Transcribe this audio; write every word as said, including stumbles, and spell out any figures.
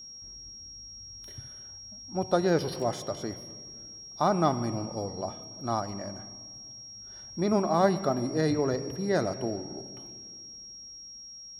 Mutta Jeesus vastasi, anna minun olla, nainen. Minun aikani ei ole vielä tullut.